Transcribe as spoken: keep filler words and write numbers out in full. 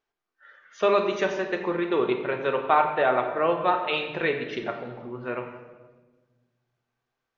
Solo diciassette corridori presero parte alla prova e in tredici la conclusero.